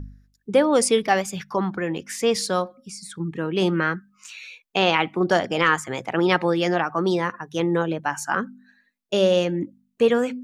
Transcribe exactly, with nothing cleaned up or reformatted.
Debo decir que a veces compro en exceso, y ese es un problema, eh, al punto de que nada, se me termina pudriendo la comida, a quien no le pasa. Eh, pero después